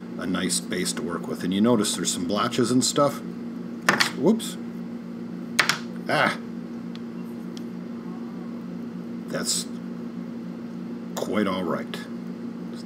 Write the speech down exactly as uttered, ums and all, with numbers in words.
a nice base to work with. And you notice there's some blotches and stuff. Whoops. Ah! That's quite all right.